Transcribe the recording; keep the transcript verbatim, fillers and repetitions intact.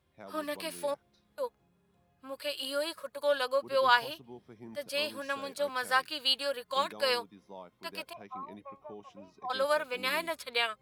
हुन खे फोन कयो। मूंखे इहो ई खुटको लॻो पियो आहे त जे हुन मुंहिंजो मज़ाकी वीडियो रिकॉर्ड कयो त किथे फॉलोवर विञाए न छॾियां।